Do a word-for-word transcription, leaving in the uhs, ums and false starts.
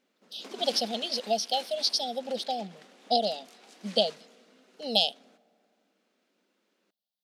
Τίποτα, εξαφανίζει. Βασικά δεν θέλω να σε ξαναδώ μπροστά μου. Ωραία. Dead. Ναι.